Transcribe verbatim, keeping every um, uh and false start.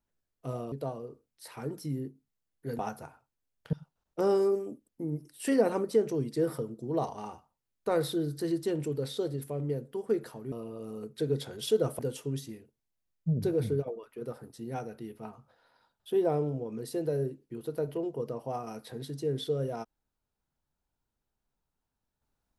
呃，到残疾人发展。嗯，嗯，虽然他们建筑已经很古老啊，但是这些建筑的设计方面都会考虑呃这个城市的的出行，这个是嗯嗯让我觉得很惊讶的地方。虽然我们现在比如说在中国的话，城市建设呀。